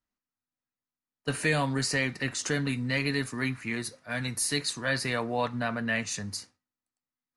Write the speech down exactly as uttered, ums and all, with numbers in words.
The film received extremely negative reviews, earning six Razzie Award nominations.